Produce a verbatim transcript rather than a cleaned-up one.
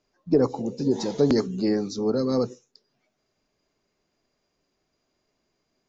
Akigera ku butegetsi yatangiye kugenzura ba bategetsi